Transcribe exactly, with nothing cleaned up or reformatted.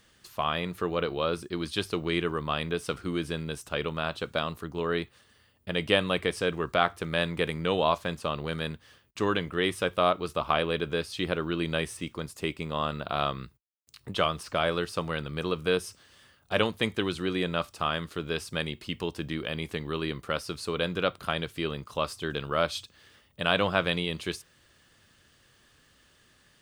fine for what it was. It was just a way to remind us of who is in this title match at Bound for Glory. And again, like I said, we're back to men getting no offense on women. Jordynne Grace, I thought, was the highlight of this. She had a really nice sequence taking on um, John Skyler somewhere in the middle of this. I don't think there was really enough time for this many people to do anything really impressive, so it ended up kind of feeling clustered and rushed. And I don't have any interest